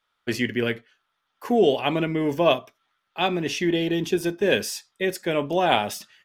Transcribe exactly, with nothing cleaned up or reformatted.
you to be like, cool, I'm going to move up. I'm going to shoot eight inches at this. It's going to blast.